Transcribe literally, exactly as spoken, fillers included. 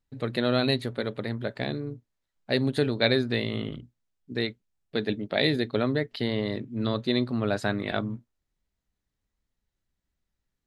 ¿Por qué no lo han hecho? Pero, por ejemplo, acá en- hay muchos lugares de, de, pues, de mi país, de Colombia, que no tienen como la sanidad.